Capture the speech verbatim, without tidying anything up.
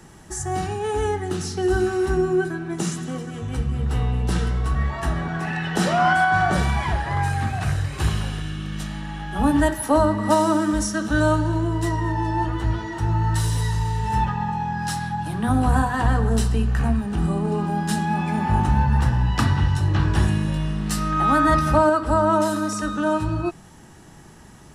Sail into the mystic. When that foghorn whistle blows, you know I will be coming home. And when that foghorn whistle blows,